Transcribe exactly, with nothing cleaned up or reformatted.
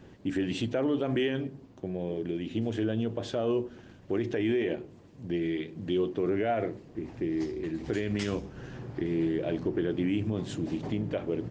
Y felicitarlo también, como lo dijimos el año pasado, por esta idea de, de otorgar este, el premio eh, al cooperativismo en sus distintas vertientes.